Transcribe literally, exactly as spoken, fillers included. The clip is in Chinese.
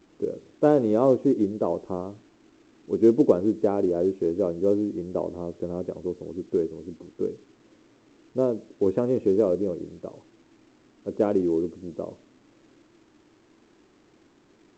对啊，但你要去引导他，我觉得不管是家里还是学校，你就要去引导他，跟他讲说什么是对，什么是不对。那我相信学校一定有引导，那家里我就不知道。